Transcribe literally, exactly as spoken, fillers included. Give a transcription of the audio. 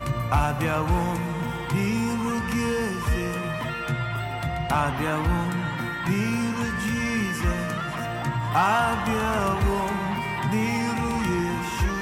Abịawo m n'iru gị eze, abịawo m n'iru Jizọs, abịawo m n'iru